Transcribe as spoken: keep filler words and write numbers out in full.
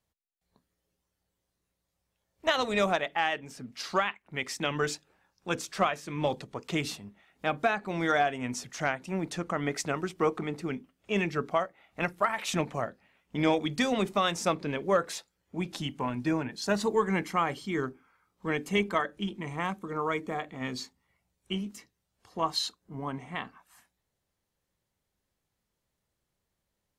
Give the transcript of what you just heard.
Now that we know how to add and subtract mixed numbers, let's try some multiplication. Now back when we were adding and subtracting, we took our mixed numbers, broke them into an integer part and a fractional part. You know what we do when we find something that works? We keep on doing it. So that's what we're going to try here. We're going to take our eight and a half, we're going to write that as eight plus one half.